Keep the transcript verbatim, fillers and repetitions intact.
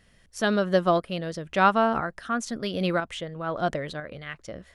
Some of the volcanoes of Java are constantly in eruption while others are inactive.